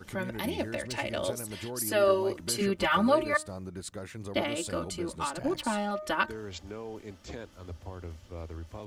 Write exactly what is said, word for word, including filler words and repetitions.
from any of their titles. So to download your on the discussions today, go to audible trial dot com. There is no intent on the part of uh, the Republicans